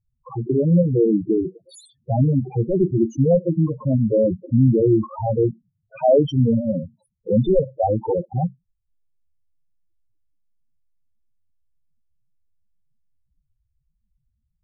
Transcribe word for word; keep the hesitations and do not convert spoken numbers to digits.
가지고 했는데, 이제, 나는 가격이 되게 중요하다고 생각하는데, 그 여유 가을, 가을 중에 언제가 나을 것 같아?